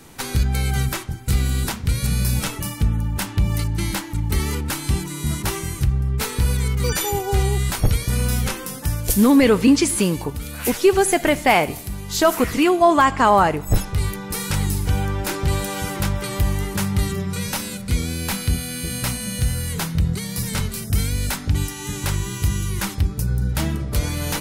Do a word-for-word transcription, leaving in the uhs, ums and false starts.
Número vinte e cinco. O que você prefere? Choco Trio ou Laca Oreo?